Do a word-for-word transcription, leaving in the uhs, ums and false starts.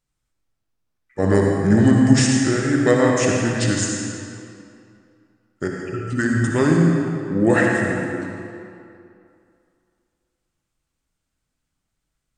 انا يوم البوش بتاعي بلعب شكلين تشيس. شكل انكلاين وواحد فلات.